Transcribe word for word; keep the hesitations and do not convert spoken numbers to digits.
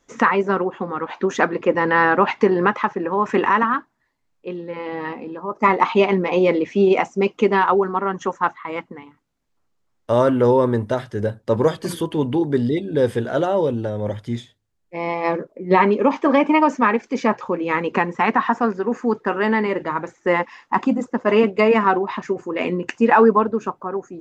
لسه عايزة اروح وما روحتوش قبل كده. انا رحت المتحف اللي هو في القلعة، اللي اللي هو بتاع الأحياء المائية اللي فيه أسماك كده، أول مرة نشوفها في حياتنا يعني. اه، اللي هو من تحت ده. طب رحت الصوت والضوء بالليل في القلعة ولا ما رحتيش؟ آه، يعني رحت لغاية هناك بس ما عرفتش أدخل، يعني كان ساعتها حصل ظروف واضطرينا نرجع، بس آه، أكيد السفرية الجاية هروح أشوفه لأن كتير قوي برضو شكروا فيه.